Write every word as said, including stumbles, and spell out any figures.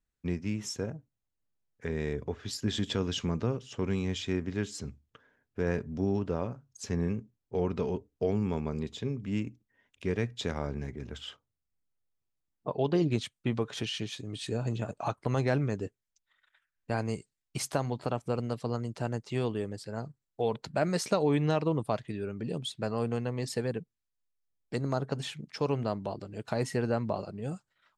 Nediyse e, ofis dışı çalışmada sorun yaşayabilirsin. Ve bu da senin orada o- olmaman için bir gerekçe haline gelir. O da ilginç bir bakış açısıymış ya. Hiç aklıma gelmedi. Yani İstanbul taraflarında falan internet iyi oluyor mesela. Orta, ben mesela oyunlarda onu fark ediyorum, biliyor musun? Ben oyun oynamayı severim. Benim arkadaşım Çorum'dan bağlanıyor, Kayseri'den bağlanıyor.